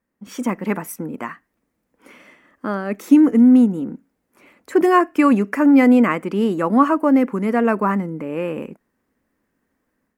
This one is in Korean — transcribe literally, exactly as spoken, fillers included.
시작을 해봤습니다. 어, 김은미님, 초등학교 육 학년인 아들이 영어 학원에 보내달라고 하는데